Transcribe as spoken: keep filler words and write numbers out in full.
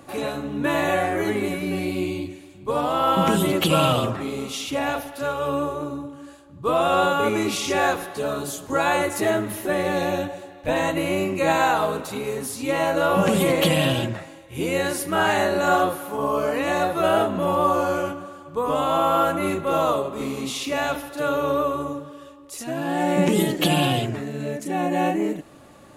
Bobby Shafto, Bobby Shafto's bright and fair, panning out his yellow hair. Here's my love forevermore, Bonnie Bobby Shafto.